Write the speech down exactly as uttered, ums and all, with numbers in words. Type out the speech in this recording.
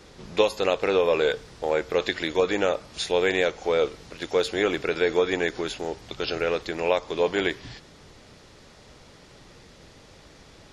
dosta napredovale ovaj, proteklih godina. Slovenija, koja, protiv koje smo igrali pre dve godine i koju smo, da kažem, relativno lako dobili,